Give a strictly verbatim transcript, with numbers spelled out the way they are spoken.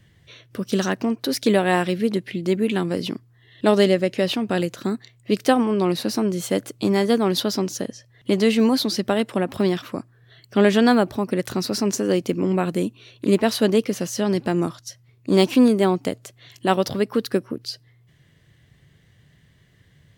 pour qu'il raconte tout ce qui leur est arrivé depuis le début de l'invasion. Lors de l'évacuation par les trains, Victor monte dans le soixante-dix-sept et Nadia dans le soixante-seize. Les deux jumeaux sont séparés pour la première fois. Quand le jeune homme apprend que le train soixante-seize a été bombardé, il est persuadé que sa sœur n'est pas morte. Il n'a qu'une idée en tête, la retrouver coûte que coûte.